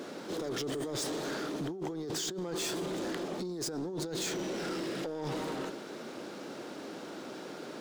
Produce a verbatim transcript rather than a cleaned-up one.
tak żeby was długo nie trzymać i nie zanudzać o